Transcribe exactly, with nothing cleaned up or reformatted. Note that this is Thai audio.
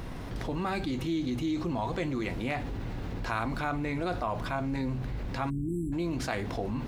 ผมมากี่ทีกี่ทีคุณหมอก็เป็นอยู่อย่างเนี้ยถามคำนึงแล้วก็ตอบคำนึงทำนิ่งใส่ผม